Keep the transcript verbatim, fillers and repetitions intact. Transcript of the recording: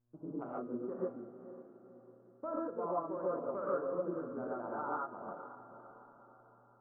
First of all, of course, the first,